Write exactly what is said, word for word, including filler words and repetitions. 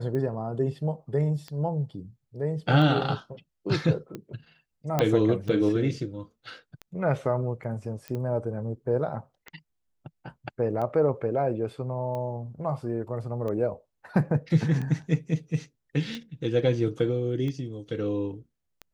Eso que se llamaba Dance, Mo- Dance Monkey. Dance Monkey, Dance Ah, Monkey. Uy, hijo de puta. No, esa pegó, canción pegó sí. durísimo. No, esa mu- canción sí me la tenía muy pelada. Pelada, pero pelada. Y yo eso no. No, sí, con eso no me lo llevo. Esa canción pegó durísimo, pero